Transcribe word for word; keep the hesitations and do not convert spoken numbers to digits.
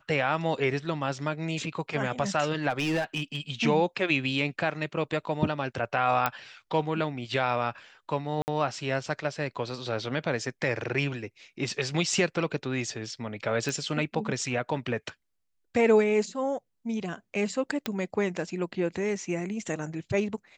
te amo, eres lo más magnífico que me ha Imagínate. pasado en la vida y, y, y Mm. yo que viví en carne propia cómo la maltrataba, cómo la humillaba, cómo hacía esa clase de cosas, o sea, eso me parece terrible. Es, es muy cierto lo que tú dices, Mónica, a veces es una hipocresía completa. Pero eso, mira, eso que tú me cuentas y lo que yo te decía del Instagram, del Facebook,